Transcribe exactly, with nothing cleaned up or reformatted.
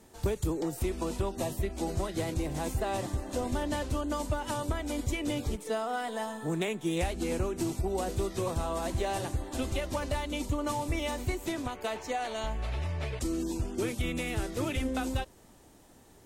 Kwetu usipotoka siku moja ni hasara. Ndo maana tunomba amani nchini kitawala. Unaingiaje road huku watoto hawajala? Tukiekwa ndani tunaumia sisi makachala. Wengine adhuri mpaka